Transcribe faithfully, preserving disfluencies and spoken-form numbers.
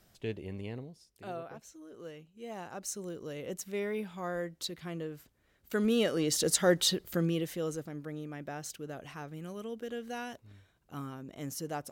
interested in the animals? Oh, absolutely. Yeah, absolutely. It's very hard to kind of, for me at least, it's hard to, for me to feel as if I'm bringing my best without having a little bit of that. Mm. Um, and so that's